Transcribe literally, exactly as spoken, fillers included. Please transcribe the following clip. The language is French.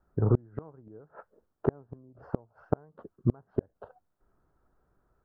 Rue Jean Rieuf, quinze mille cent cinq Massiac